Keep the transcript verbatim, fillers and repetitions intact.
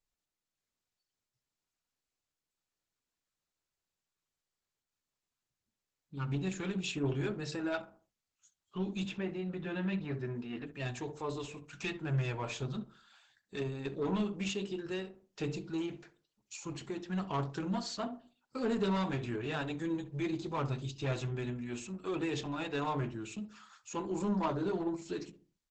Ya bir de şöyle bir şey oluyor. Mesela su içmediğin bir döneme girdin diyelim. Yani çok fazla su tüketmemeye başladın. Ee, onu bir şekilde tetikleyip su tüketimini arttırmazsan öyle devam ediyor. Yani günlük bir iki bardak ihtiyacım benim diyorsun. Öyle yaşamaya devam ediyorsun. Sonra uzun vadede olumsuz etki